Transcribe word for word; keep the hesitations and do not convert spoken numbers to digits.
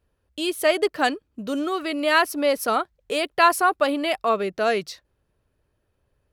ई सदिखन दुनू विन्यासमे सँ एकटासँ पहिने अबैत अछि।